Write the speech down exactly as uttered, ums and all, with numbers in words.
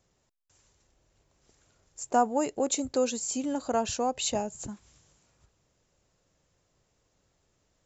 с тобой очень тоже сильно хорошо общаться